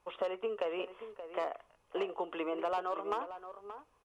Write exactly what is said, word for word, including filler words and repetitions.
vostè li tinc que dir que l'incompliment de la norma